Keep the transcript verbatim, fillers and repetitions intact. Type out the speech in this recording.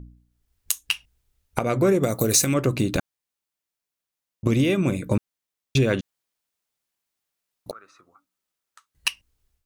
Abagole bakolese motoka ita buli emwe omukolesebwa.